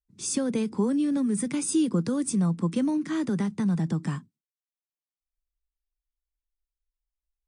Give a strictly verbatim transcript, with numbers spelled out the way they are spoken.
希少で購入の難しいご当地のポケモンカードだったのだとか。